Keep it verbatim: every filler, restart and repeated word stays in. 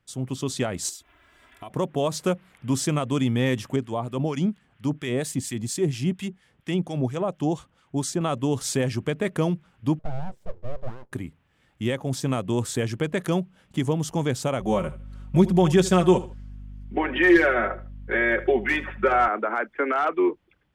Assuntos Sociais. A proposta do senador e médico Eduardo Amorim, do P S C de Sergipe, tem como relator o senador Sérgio Petecão, do P S D do Acre. E é com o senador Sérgio Petecão que vamos conversar agora. Muito bom dia, senador. Bom dia, é, ouvintes da, da Rádio Senado.